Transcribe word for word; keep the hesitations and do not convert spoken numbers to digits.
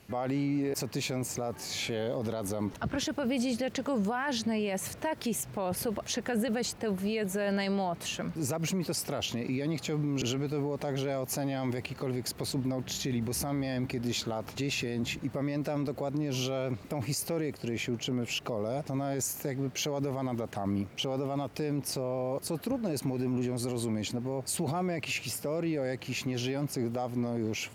Bali co tysiąc lat się odradzam. A proszę powiedzieć, dlaczego ważne jest w taki sposób przekazywać tę wiedzę najmłodszym? Zabrzmi to strasznie i ja nie chciałbym, żeby to było tak, że ja oceniam w jakikolwiek sposób nauczycieli, bo sam miałem kiedyś lat dziesięć i pamiętam dokładnie, że tą historię, której się uczymy w szkole, to ona jest jakby przeładowana datami, przeładowana tym, co, co trudno jest młodym ludziom zrozumieć, no bo słuchamy jakichś historii o jakichś nieżyjących dawno już